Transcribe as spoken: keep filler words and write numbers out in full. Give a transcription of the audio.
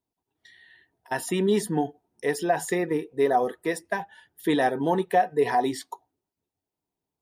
Asimismo, es la sede de la Orquesta Filarmónica de Jalisco.